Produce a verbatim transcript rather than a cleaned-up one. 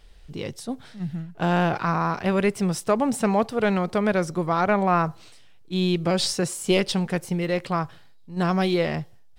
djecu. Mm-hmm. Uh, a evo recimo s tobom sam otvoreno o tome razgovarala i baš se sjećam kad si mi rekla nama je